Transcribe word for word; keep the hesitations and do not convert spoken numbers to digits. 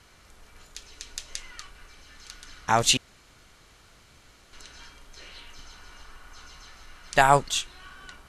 Ouchie. Ouch.